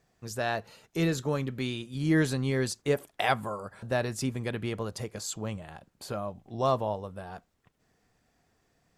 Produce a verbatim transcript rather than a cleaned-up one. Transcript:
is that it is going to be years and years, if ever, that it's even going to be able to take a swing at. So love all of that.